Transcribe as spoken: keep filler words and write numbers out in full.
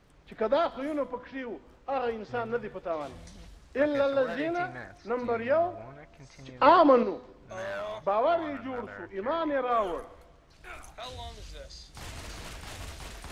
چې کدا خوونه پکښې وو هغه انسان نه دی په تاوان الا الذين نمبر یو آمنو باور یې جوړ شو ایمان یې راوړ